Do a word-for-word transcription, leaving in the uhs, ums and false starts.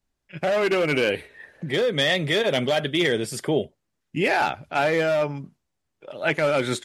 How are we doing today? Good, man. Good. I'm glad to be here. This is cool. Yeah, I um like I was just